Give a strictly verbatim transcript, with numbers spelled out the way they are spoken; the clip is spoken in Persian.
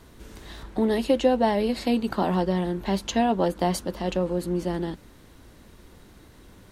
اونا که جا برای خیلی کارها دارن، پس چرا باز دست به تجاوز میزنن؟